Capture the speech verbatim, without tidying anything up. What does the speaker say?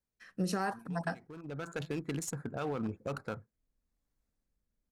مش عارفة. ممكن يكون ده بس عشان انت لسه في الاول مش اكتر.